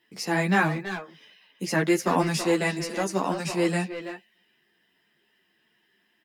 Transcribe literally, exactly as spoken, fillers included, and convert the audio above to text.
Ik zei, nou, ik zou dit wel anders willen en ik zou dat wel anders willen.